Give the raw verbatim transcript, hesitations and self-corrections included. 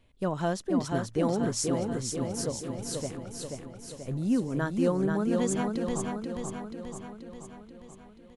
Your husband is not the only slave the slave soul has found, and you are not the only one that has had to.